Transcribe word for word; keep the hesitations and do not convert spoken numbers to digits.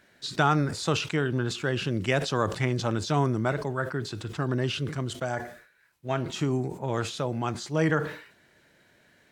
It's done, the Social Security Administration gets or obtains on its own the medical records. The determination comes back one, two or so months later.